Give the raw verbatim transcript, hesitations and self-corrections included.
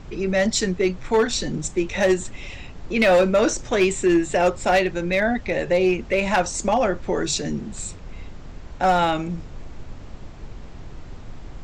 you mentioned big portions, because you know, in most places outside of America, they they have smaller portions. Um,